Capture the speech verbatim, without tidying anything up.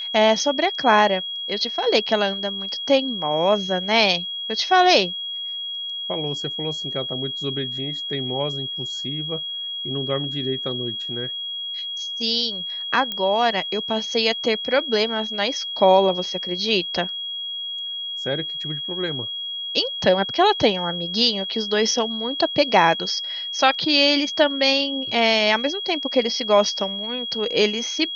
É sobre a Clara. Eu te falei que ela anda muito teimosa, né? Eu te falei. Falou, você falou assim que ela tá muito desobediente, teimosa, impulsiva e não dorme direito à noite, né? Sim, agora eu passei a ter problemas na escola, você acredita? Sério, que tipo de problema? Então, é porque ela tem um amiguinho que os dois são muito apegados. Só que eles também, é, ao mesmo tempo que eles se gostam muito, eles se